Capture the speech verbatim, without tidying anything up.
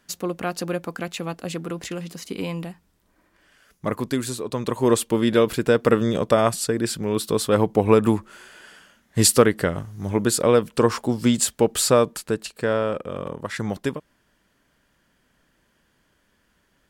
spolupráce bude pokračovat a že budou příležitosti i jinde. Marku, ty už jsi o tom trochu rozpovídal při té první otázce, kdy jsi mluvil z toho svého pohledu historika. Mohl bys ale trošku víc popsat teďka uh, vaše motivace?